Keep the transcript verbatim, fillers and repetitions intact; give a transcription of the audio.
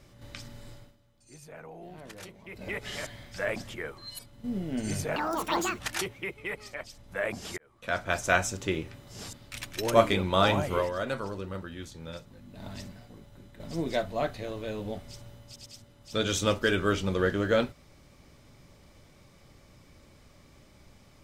Is that all? Thank you. Hmm. Is that all? Thank you. Capacity. What Fucking mind thrower. I never really remember using that. Nine. Oh, we got Blacktail available. Is that just an upgraded version of the regular gun?